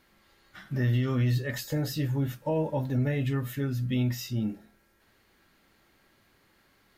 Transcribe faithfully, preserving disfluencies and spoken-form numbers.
The view is extensive with all of the major fields being seen.